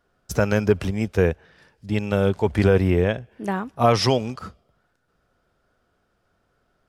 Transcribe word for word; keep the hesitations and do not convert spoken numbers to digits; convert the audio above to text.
astea neîndeplinite din copilărie, da. ajung